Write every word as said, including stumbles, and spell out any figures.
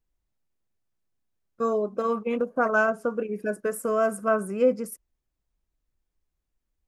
Tô, tô ouvindo falar sobre isso, as pessoas vazias de si.